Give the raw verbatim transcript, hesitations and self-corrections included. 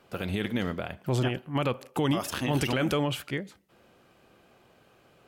Daar een heerlijk nummer bij. Was een ja. heer... Maar dat kon niet, want de klemtoon was verkeerd.